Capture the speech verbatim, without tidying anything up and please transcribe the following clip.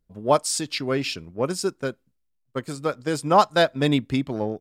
What situation? What is it that, because there's not that many people